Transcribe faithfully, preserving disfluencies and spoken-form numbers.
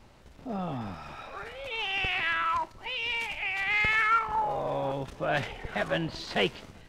Oh, for heaven's sake,